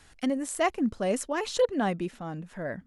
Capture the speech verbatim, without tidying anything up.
And in the second place, why shouldn't I be fond of her?